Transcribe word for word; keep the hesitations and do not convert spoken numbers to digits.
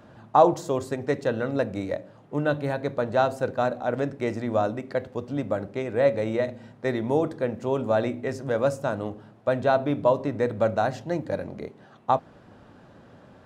Outsourcing ते चलण लगी है। उन्होंने कहा कि पंजाब सरकार अरविंद केजरीवाल की कठपुतली बन के रह गई है तो रिमोट कंट्रोल वाली इस व्यवस्था को पंजाबी बहुती देर बर्दाश्त नहीं करेंगे।